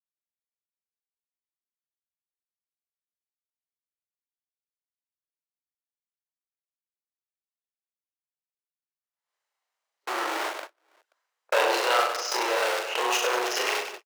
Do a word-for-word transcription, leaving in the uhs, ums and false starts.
Bence de haklısın ya. Sonuçta mesele